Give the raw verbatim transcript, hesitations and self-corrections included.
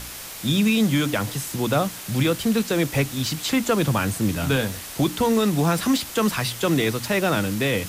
이 위인 뉴욕 양키스보다 무려 팀 득점이 백이십칠 점이 더 많습니다. 네. 보통은 뭐 한 삼십 점, 사십 점 내에서 차이가 나는데